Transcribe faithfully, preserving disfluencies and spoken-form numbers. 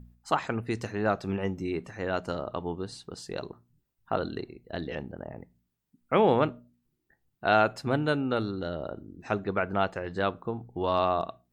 صح انه في تحليلات من عندي تحليلات ابو بس بس يلا هذا اللي اللي عندنا يعني. عموما اتمنى ان الحلقه بعد نالت اعجابكم و